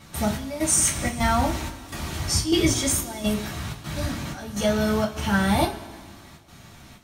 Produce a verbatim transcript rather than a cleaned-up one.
fluffiness right now. She is just like a yellow cat.